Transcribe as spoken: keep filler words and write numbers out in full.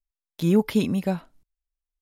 geokemiker